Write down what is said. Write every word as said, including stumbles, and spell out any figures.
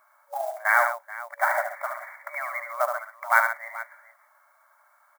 Now, but I have some still in love with glasses.